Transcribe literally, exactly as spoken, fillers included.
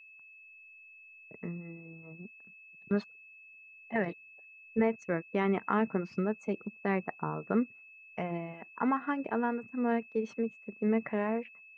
Eee, nas Evet, network yani ağ konusunda teknikler de aldım. Eee, ama hangi alanda tam olarak gelişmek istediğime karar